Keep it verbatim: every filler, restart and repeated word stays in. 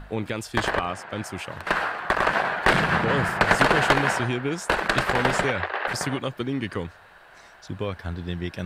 und ganz viel Spaß beim Zuschauen. Wolf, super schön, dass du hier bist. Ich freue mich sehr. Bist du gut nach Berlin gekommen? Super, kannte den Weg an.